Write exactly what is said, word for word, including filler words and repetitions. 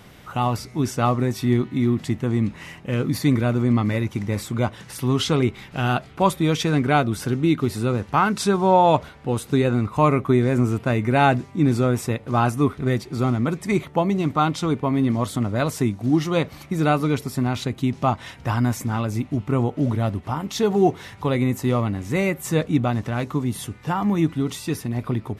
haos u saobraćaju i u čitavim, u svim gradovima Amerike gde su ga slušali. Postoji još jedan grad u Srbiji koji se zove Pančevo, postoji jedan horor koji je vezan za taj grad i ne zove se Vazduh, već Zona mrtvih. Pominjem Pančevo i pominjem Orsona Wellesa i gužve iz razloga što se naša ekipa danas nalazi upravo u gradu Pančevu. Koleginica Jovana Zec i Bane Trajković su tamo i uključit će se nekoliko